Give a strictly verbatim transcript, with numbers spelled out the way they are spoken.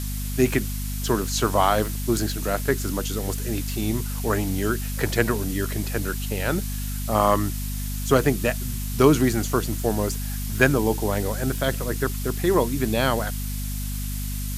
they could sort of survive losing some draft picks as much as almost any team or any near contender or near contender can. Um, so I think that those reasons first and foremost, then the local angle, and the fact that like their their payroll even now,